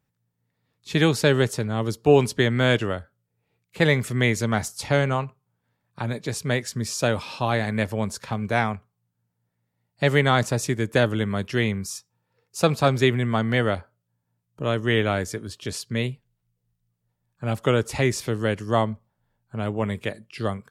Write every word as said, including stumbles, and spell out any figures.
She'd also written, I was born to be a murderer. Killing for me is a mass turn on, and it just makes me so high I never want to come down. Every night I see the devil in my dreams, sometimes even in my mirror, but I realise it was just me. And I've got a taste for red rum, and I want to get drunk.